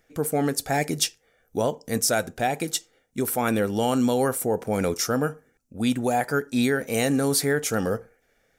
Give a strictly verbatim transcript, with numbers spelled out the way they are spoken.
performance package? Well, inside the package, you'll find their Lawnmower four point oh trimmer, Weed Whacker ear and nose hair trimmer,